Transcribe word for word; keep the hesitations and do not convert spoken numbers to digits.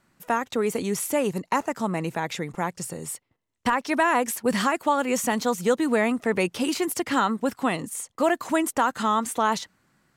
Factories that use safe and ethical manufacturing practices. Pack your bags with high-quality essentials you'll be wearing for vacations to come with Quince. Go to quince.com slash